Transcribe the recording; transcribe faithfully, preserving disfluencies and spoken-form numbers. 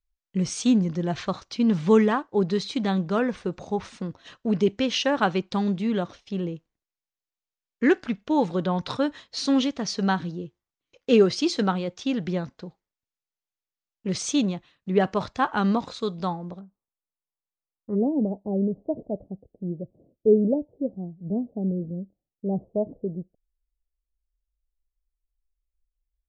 Le signe de la fortune vola au-dessus d'un golfe profond où des pêcheurs avaient tendu leurs filets. Le plus pauvre d'entre eux songeait à se marier, et aussi se maria-t-il bientôt. Le cygne lui apporta un morceau d'ambre. L'ambre a une force attractive, et il attira dans sa maison la force du